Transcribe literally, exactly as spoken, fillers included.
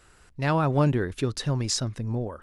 Now I wonder if you'll tell me something more.